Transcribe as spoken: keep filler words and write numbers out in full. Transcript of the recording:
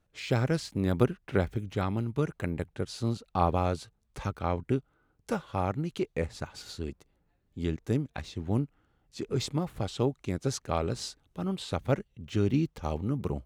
شہرس نیبر ٹریفک جامن بٔر کنڈکٹر سٕنز آواز تھکاوٹہٕ تہٕ ہارنہٕ کہِ احساسہٕ سۭتۍ ییٚلہ تٔمۍ اسہ ووٚن ز أسۍ ما پھسو کینژس کالس پنن سفر جٲری تھاونہٕ برٛۄنٛہہ۔